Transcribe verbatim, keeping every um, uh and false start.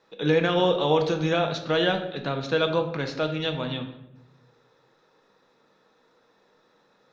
Lehenago agortzen dira sprayak eta bestelako prestakinak baino.